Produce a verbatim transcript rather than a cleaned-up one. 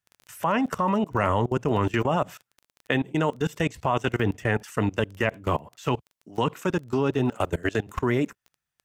find common ground with the ones you love. And, you know, this takes positive intent from the get-go. So look for the good in others and create